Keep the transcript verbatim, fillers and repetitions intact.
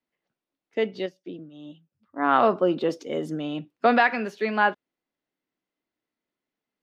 Could just be me. Probably just is me. Going back in the Streamlabs.